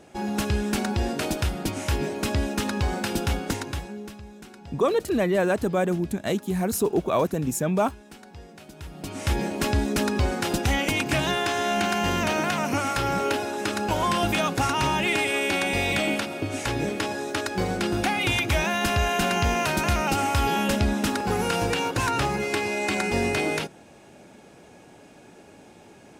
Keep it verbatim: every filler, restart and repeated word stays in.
Gwamnatin Najeriya za ta ba da hutun aiki har sau uku a watan Disamba?